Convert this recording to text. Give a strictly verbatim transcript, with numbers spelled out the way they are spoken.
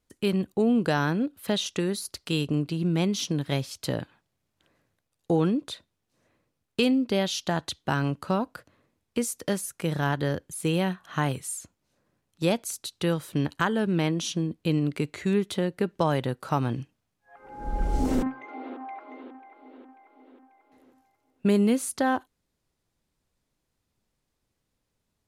in Ungarn verstößt gegen die Menschenrechte. Und in der Stadt Bangkok ist es gerade sehr heiß. Jetzt dürfen alle Menschen in gekühlte Gebäude kommen. Minister